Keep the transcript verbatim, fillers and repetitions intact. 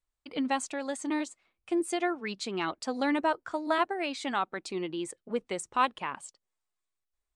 Investor listeners, consider reaching out to learn about collaboration opportunities with this podcast.